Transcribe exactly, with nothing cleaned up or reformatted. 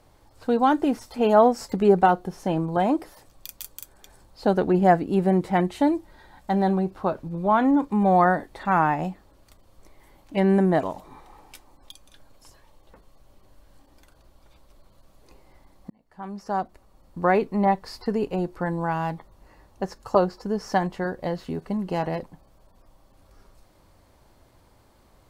So we want these tails to be about the same length so that we have even tension. And then we put one more tie in the middle. And it comes up right next to the apron rod, as close to the center as you can get it.